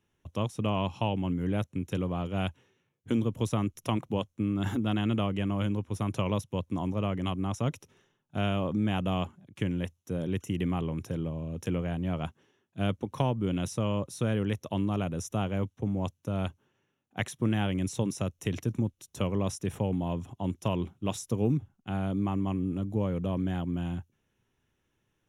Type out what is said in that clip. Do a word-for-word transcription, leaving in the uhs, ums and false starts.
så da har man muligheten til å være hundre prosent tankbåten den ene dagen og hundre prosent tørrlastbåten andre dagen, hadde nær sagt, med da kun litt, litt tid imellom til å, til å rengjøre. På kabuene så, så er det jo litt annerledes. Der er jo på en måte eksponeringen sånn sett tiltet mot tørrlast i form av antall lasterom, men man går jo da mer med